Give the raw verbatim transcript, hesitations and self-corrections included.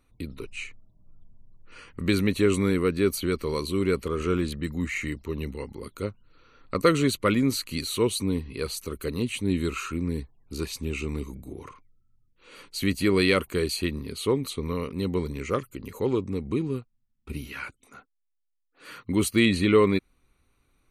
и дочь. В безмятежной воде цвета лазури отражались бегущие по небу облака, а также исполинские сосны и остроконечные вершины заснеженных гор. Светило яркое осеннее солнце, но не было ни жарко, ни холодно, было приятно. Густые зеленые